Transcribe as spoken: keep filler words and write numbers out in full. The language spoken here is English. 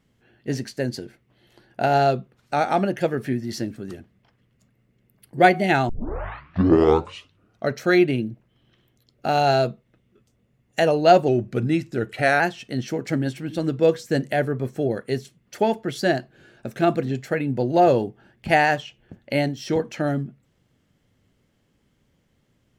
is extensive. Uh, I, I'm going to cover a few of these things with you. Right now, stocks are trading uh, at a level beneath their cash and short-term instruments on the books than ever before. It's twelve percent of companies are trading below cash and short-term